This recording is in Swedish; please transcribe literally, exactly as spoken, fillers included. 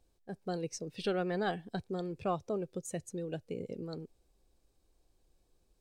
Att man liksom, förstår du vad jag menar? Att man pratar om det på ett sätt som gjorde att det, man